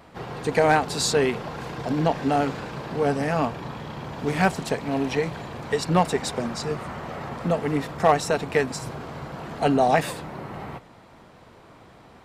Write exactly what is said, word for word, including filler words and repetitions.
to go out to sea and not know where they are. We have the technology, it's not expensive, not when you price that against a life.